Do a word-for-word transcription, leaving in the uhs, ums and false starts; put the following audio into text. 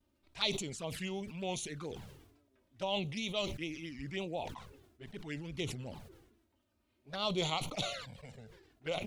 tithes a few months ago. Don't give on, it, it, it didn't work. The people even gave more. Now they have, they,